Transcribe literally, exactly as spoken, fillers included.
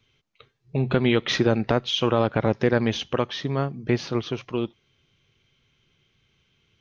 Un camió accidentat sobre la carretera més pròxima vessa els seus productes.